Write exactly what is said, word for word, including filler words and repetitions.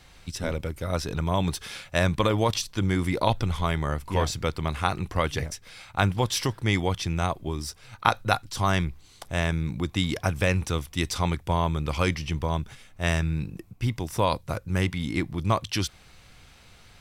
detail about Gaza in a moment, um, but I watched the movie Oppenheimer, of course, yeah. about the Manhattan Project, yeah. and what struck me watching that was at that time, um, with the advent of the atomic bomb and the hydrogen bomb, um, people thought that maybe it would not just